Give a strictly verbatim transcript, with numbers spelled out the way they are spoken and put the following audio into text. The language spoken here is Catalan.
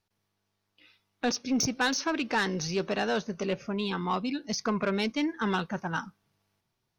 Els principals fabricants i operadors de telefonia mòbil es comprometen amb el català.